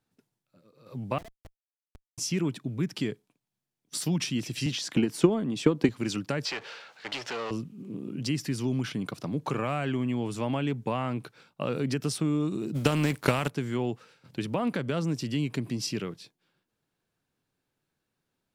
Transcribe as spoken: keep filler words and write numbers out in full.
балансировать убытки в случае, если физическое лицо несет их в результате каких-то действий злоумышленников. Там украли у него, взломали банк, где-то свои данные карты ввел. То есть банк обязан эти деньги компенсировать.